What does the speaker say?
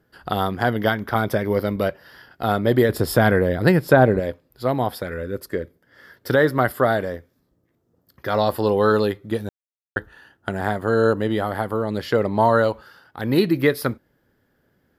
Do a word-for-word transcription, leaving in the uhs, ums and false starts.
Um, haven't gotten in contact with him, but uh, maybe it's a Saturday. I think it's Saturday, so I'm off Saturday. That's good. Today's my Friday. Got off a little early, getting there, and I have her. Maybe I'll have her on the show tomorrow. I need to get some